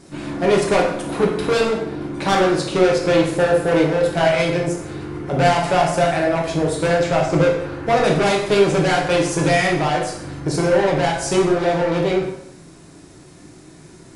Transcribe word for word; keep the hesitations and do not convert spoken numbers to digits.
And it's got twin Cummins Q S V four forty horsepower engines, a bow thruster and an optional stern thruster. But one of the great things about these sedan boats is that they're all about single level living.